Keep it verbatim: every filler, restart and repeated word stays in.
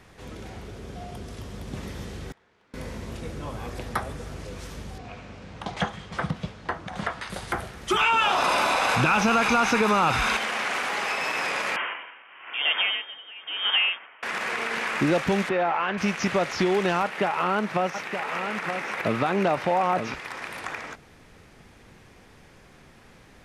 Das hat er klasse gemacht. Dieser Punkt der Antizipation, er hat geahnt, was, hat geahnt, was Wang davor hat.